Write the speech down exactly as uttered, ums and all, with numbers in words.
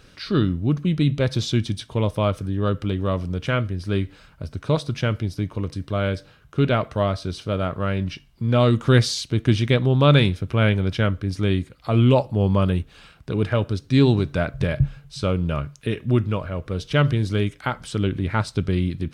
True, would we be better suited to qualify for the Europa League rather than the Champions League, as the cost of Champions League quality players could outprice us for that range? No, Chris, because you get more money for playing in the Champions League, a lot more money that would help us deal with that debt. So no, it would not help us. Champions League absolutely has to be the